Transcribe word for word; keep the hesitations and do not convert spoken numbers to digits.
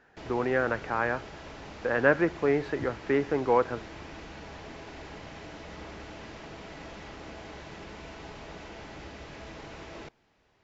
Macedonia and Achaia, that in every place that your faith in God has